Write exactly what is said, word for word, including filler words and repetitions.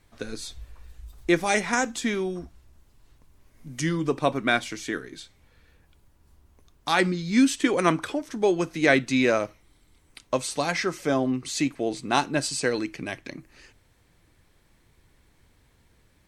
this. If I had to do the Puppet Master series, I'm used to and I'm comfortable with the idea of slasher film sequels not necessarily connecting.